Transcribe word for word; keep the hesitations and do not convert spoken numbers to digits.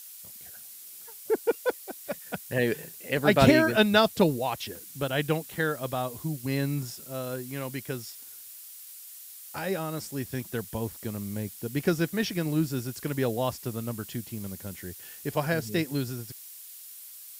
Hey, everybody. I care enough to watch it, but I don't care about who wins, uh, you know, because I honestly think they're both going to make the, because if Michigan loses, it's going to be a loss to the number two team in the country. If Ohio mm-hmm. State loses, it's